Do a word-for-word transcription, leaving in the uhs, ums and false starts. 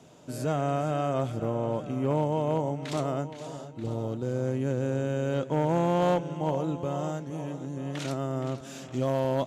زهرایی من لاله ام البنینم یا